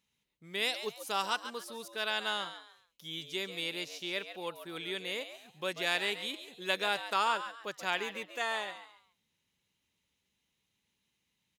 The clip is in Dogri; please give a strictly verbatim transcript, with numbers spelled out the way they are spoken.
में उत्साहत मसूस करा ना आं की जे मेरे शेयर पोर्टफोलियो ने बजारै गी लगातार पछाड़ी दित्ता ऐ।